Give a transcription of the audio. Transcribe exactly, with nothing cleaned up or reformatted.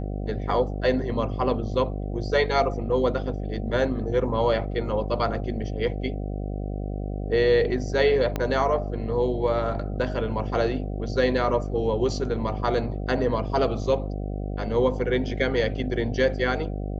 نلحقه في أنهي مرحلة بالظبط، وإزاي نعرف إن هو دخل في الإدمان من غير ما هو يحكي لنا، وطبعا أكيد مش هيحكي. إيه، إزاي إحنا نعرف إن هو دخل المرحلة دي، وإزاي نعرف هو وصل للمرحلة أنهي مرحلة بالظبط، يعني هو في الرينج كام، أكيد رينجات يعني.